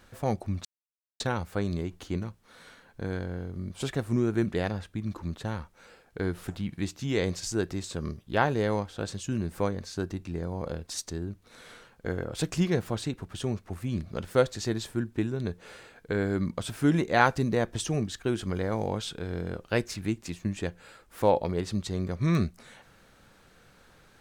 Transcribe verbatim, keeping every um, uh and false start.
Jeg får en kommentar fra en, jeg ikke kender. Øh, så skal jeg finde ud af, hvem det er, der har spidt en kommentar. Øh, fordi hvis de er interesseret i det, som jeg laver, så er sandsynligheden for, at jeg er interesseret i det, de laver øh, til stede. Øh, og så klikker jeg for at se på personens profil. Og det første, jeg ser, det er selvfølgelig billederne. Øh, og selvfølgelig er den der personbeskrivelse, man laver også øh, rigtig vigtig, synes jeg, for om jeg ligesom tænker, hmm,